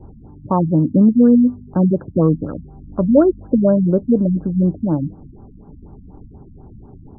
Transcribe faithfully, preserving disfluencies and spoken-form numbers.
causing injury and exposure. Avoid storing liquid nitrogen tanks